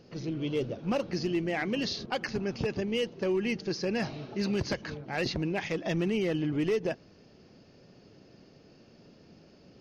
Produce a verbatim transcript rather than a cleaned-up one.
مركز الولادة، مركز اللي ما يعملش أكثر من ثلاثمائة توليد في السنة لازم يتسكر، علاش من الناحية الأمنية للولادة